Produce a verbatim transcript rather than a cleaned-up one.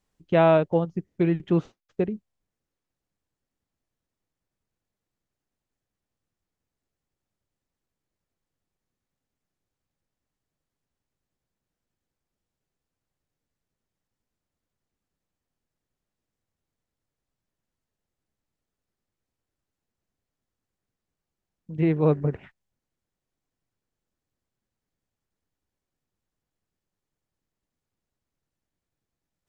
क्या कौन सी field choose करी? जी बहुत बढ़िया।